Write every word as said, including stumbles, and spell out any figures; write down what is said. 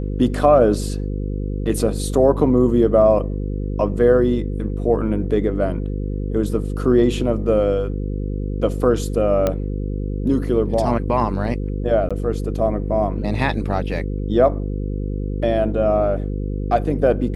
because it's a historical movie about a very important and big event. It was the creation of the the first uh, nuclear bomb. Atomic bomb, right? Yeah, the first atomic bomb. Manhattan Project. Yep. And uh, I think that because